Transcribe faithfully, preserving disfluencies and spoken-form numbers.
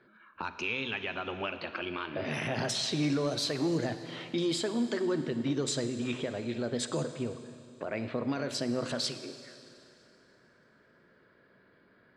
a que él haya dado muerte a Calimán. Eh, así lo asegura. Y según tengo entendido, se dirige a la isla de Escorpio para informar al señor Hasili.